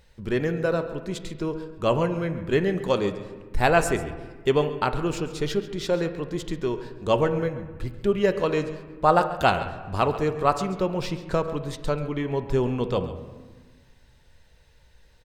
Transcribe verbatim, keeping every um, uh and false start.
Brennen দ্বারা প্রতিষ্ঠিত government Brennen college, Thalassery এবং আঠারোশো ছেষট্টি সালে প্রতিষ্ঠিত গভর্নমেন্ট ভিক্টোরিয়া কলেজ, পালাক্কাড় ভারতের প্রাচীনতম শিক্ষা প্রতিষ্ঠানগুলির মধ্যে অন্যতম।